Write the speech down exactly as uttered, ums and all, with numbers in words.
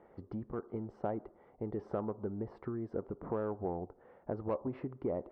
deeper insight into some of the mysteries of the prayer world as what we should get